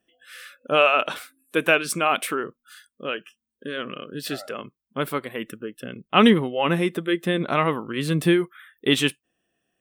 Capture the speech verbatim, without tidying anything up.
uh, that that is not true. Like, I don't know. It's just dumb. I fucking hate the Big Ten. I don't even want to hate the Big Ten. I don't have a reason to. It's just